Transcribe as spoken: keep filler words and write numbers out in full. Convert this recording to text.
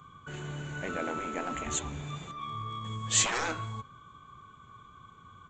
ay lalawigan ng Quezon. Siya